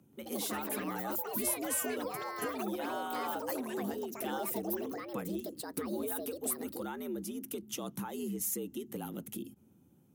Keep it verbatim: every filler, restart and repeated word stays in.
Shake it from my ass, this is the दुनिया आइयो हल्का फिर पढ़ी तो गोया के उसने कुरान मजीद के चौथाई हिस्से की तिलावत की।